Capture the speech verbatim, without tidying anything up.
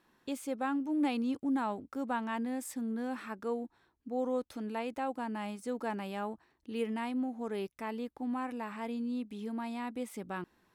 एसेबां बुंनायनि उनाव गोबाङानो सोंनो हागौ बर थुनलाइ दावगानाय जौगानायाव लिरनाय महरै काली कुमार लाहारीनि बिहोमाया बेसेबां.